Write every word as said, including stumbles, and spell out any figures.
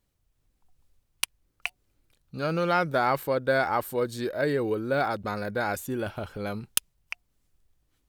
Nyɔnu la da afɔ ɖe afɔ dzi eye wòlé agbalẽ ɖe asi le xexlẽm.